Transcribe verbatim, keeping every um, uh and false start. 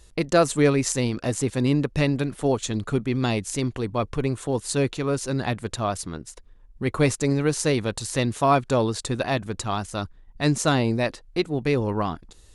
It does really seem as if an independent fortune could be made simply by putting forth circulars and advertisements, requesting the receiver to send five dollars to the advertiser and saying that it will be all right.